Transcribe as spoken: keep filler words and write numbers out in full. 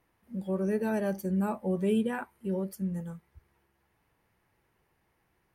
Gordeta geratzen da hodeira igotzen dena.